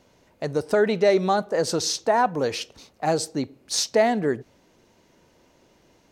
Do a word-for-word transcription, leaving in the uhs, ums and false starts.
And the thirty-day month is established as the standard